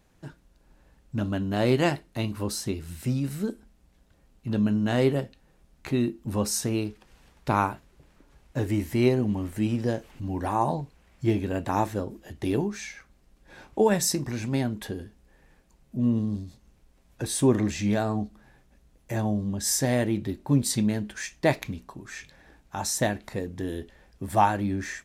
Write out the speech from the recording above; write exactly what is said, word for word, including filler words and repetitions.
na maneira em que você vive e na maneira que você está a viver uma vida moral e agradável a Deus? Ou é simplesmente um, a sua religião é uma série de conhecimentos técnicos acerca de vários